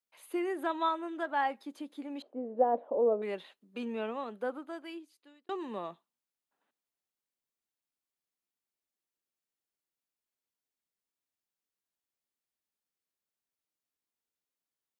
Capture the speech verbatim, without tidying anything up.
Senin zamanında belki çekilmiş diziler olabilir. Bilmiyorum ama Dadı Dadı'yı hiç duydun mu?